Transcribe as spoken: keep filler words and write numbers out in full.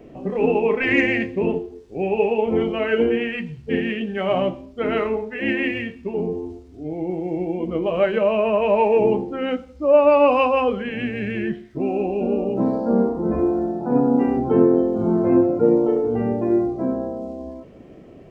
Prurito, un la ligdigna seu vito, un la iaude talisho.